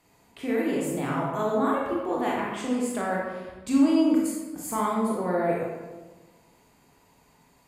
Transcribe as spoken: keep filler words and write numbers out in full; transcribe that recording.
curious now. A lot of people that actually start doing songs or